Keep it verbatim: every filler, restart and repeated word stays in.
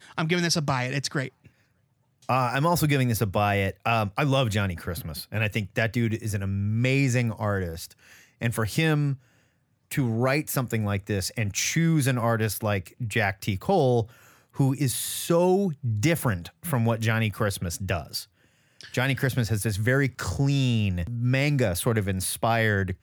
I'm giving this a buy it. It's great. Uh, I'm also giving this a buy it. Um, I love Johnny Christmas, and I think that dude is an amazing artist. And for him to write something like this and choose an artist like Jack T. Cole, who is so different from what Johnny Christmas does. Johnny Christmas has this very clean, manga sort of inspired